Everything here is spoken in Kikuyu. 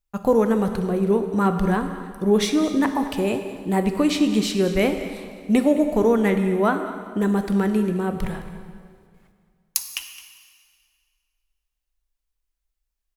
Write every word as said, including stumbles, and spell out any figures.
Gakorwo na matu mairũ ma mbura rũciũ na oke na thikũ ici ingĩ ciothe nĩ gũgũkorwo na riũa na matu manini ma mbura.